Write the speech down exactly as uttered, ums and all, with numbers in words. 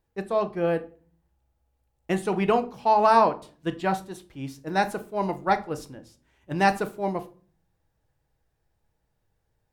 It's all good. And so we don't call out the justice piece, and that's a form of recklessness. And that's a form of